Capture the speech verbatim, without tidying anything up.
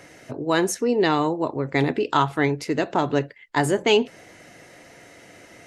Once we know what we're going to be offering to the public as a thank you,